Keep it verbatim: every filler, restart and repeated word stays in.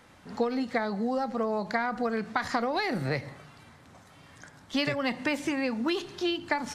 Cólica aguda provocada por el pájaro verde. Que era una especie de whisky